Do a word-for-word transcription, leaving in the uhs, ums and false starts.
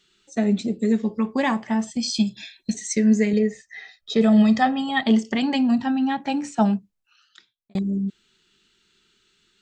Interessante, depois eu vou procurar pra assistir. Esses filmes, eles tiram muito a minha, eles prendem muito a minha atenção.